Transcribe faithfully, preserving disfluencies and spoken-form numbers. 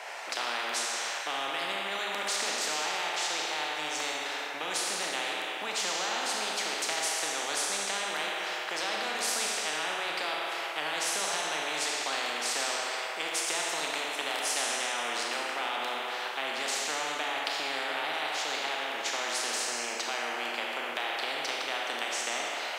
times, um, and it really works good. So I actually have these in most of the night, which allows me to attest to the listening time, right? Because I go to sleep and I wake up and I still have my music playing, so it's definitely good for that seven hours, no problem. I just throw them back here. I actually haven't recharged this in the entire week. I put them back in, take it out the next day,